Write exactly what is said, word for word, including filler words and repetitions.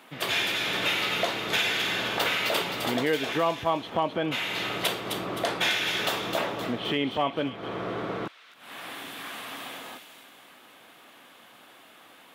You can hear the drum pumps pumping, machine pumping.